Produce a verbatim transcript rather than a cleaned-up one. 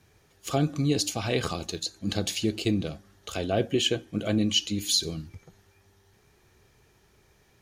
Frank Mir ist verheiratet und hat vier Kinder, drei leibliche und einen Stiefsohn.